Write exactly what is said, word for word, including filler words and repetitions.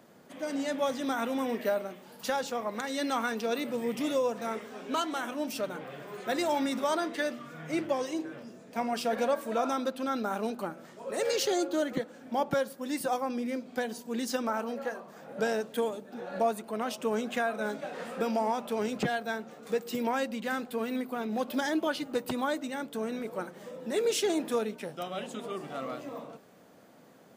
یه بازی محروممون کردن. چش آقا، من یه ناهنجاری به وجود آوردم، من محروم شدم، ولی امیدوارم که این با این تماشاگرها فولادم بتونن محروم کنن. نمیشه اینطوری که ما پرسپولیس آقا میریم پرسپولیس محروم که به تو بازیکناش توهین کردن، به ماها توهین کردن، به تیم‌های دیگه هم توهین میکنن. مطمئن باشید به تیم‌های دیگه هم توهین میکنن. نمیشه اینطوری که. داوری چطور بود در